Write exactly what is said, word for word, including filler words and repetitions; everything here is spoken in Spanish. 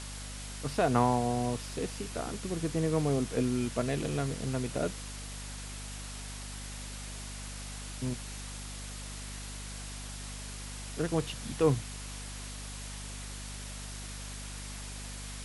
O sea, no sé si tanto porque tiene como el, el panel en la, en la mitad. Mm, Era como chiquito.